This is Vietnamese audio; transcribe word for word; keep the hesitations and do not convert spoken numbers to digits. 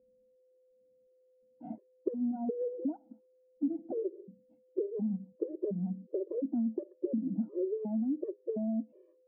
Từng ngày mắt biết được chị là cuối tuần tôi thấy tin tức cái điện thoại ra mấy cà phê